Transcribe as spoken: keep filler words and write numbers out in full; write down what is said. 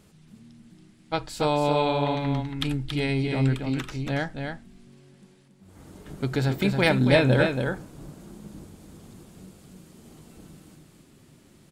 Got some Kincaid on repeat there. there. Because I think because we I have think leather. We have leather.